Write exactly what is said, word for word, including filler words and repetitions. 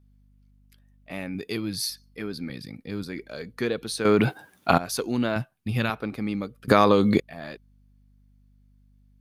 And it was it was amazing. It was a, a good episode. Uh, sa una, nahirapan kami mag-Tagalog at